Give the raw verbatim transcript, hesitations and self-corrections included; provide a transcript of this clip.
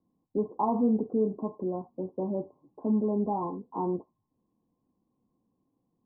This album became popular with the hits "Tumblin' Down" and